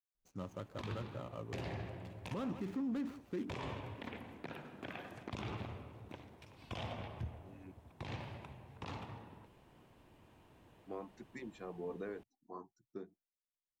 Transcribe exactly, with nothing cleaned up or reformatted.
Na sacada da casa. Mano, que filme bem feito. Mantıklıymış abi bu arada, evet. Mantıklı.